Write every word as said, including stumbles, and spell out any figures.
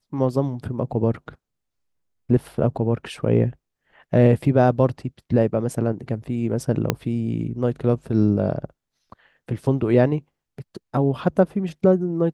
معظمهم فيهم اكوا بارك. تلف في الاكوا بارك شويه. آه في بقى بارتي، بتلاقي بقى مثلا كان في مثلا لو في نايت كلاب في ال- في الفندق يعني. بت- او حتى في مش لازم نايت